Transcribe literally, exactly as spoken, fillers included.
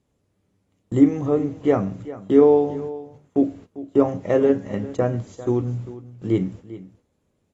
Lim Hng Kiang, Choe Fook Cheong Alan and Chan Soon Lin.